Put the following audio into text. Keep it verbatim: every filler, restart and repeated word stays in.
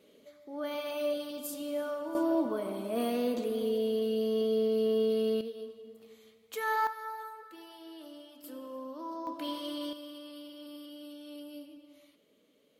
为救为利，征必足必。